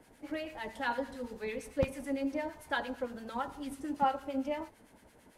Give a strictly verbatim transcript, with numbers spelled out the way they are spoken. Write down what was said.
Great. I traveled to various places in India, starting from the northeastern part of India,